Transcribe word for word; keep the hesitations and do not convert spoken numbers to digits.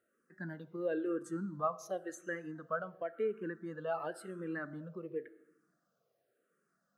நடிப்பு அல்லு அர்ஜுன் பாக்ஸ் ஆஃபீஸில் இந்த படம் பட்டையை கிளப்பியதில் ஆச்சரியம் இல்லை அப்படின்னு குறிப்பிட்டு